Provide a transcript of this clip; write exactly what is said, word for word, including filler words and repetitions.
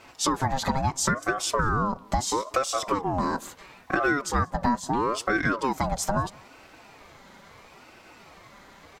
So we're just gonna get something small. This is, this is good enough. I know it's not the best news, but I do think it's the most